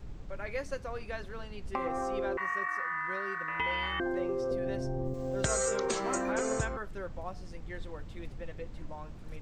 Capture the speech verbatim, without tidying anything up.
But I guess that's all you guys really need to see about this. That's really the main things to this. There's also, I don't remember if there are bosses in Gears of War two. It's been a bit too long for me